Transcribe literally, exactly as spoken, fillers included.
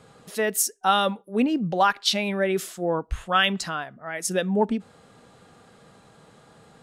Fits. Um, we need blockchain ready for prime time. All right. So that more people